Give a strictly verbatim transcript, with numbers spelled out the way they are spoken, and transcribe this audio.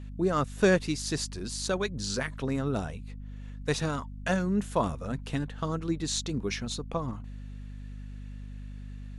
We are thirty sisters so exactly alike that our own father cannot hardly distinguish us apart.